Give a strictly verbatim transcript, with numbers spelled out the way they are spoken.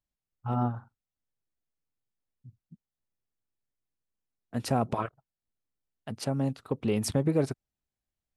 हाँ। अच्छा पार्ट। अच्छा मैं इसको प्लेन्स में भी कर सकता